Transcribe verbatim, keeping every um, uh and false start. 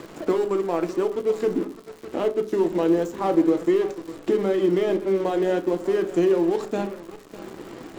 تومل ما عرفش لو كنت خدمة هاك تشوف معناها صحابي توفيت كما إيمان معناها توفيت هي وأختها